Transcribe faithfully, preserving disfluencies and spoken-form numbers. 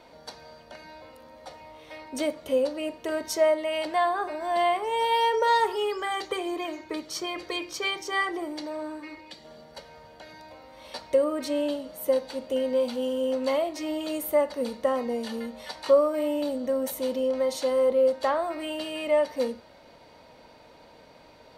जिथे भी तू चलना है माही मैं तेरे पीछे पीछे चलना। तू जी सकती नहीं मैं जी सकता नहीं, कोई दूसरी मैं शर्तां भी रख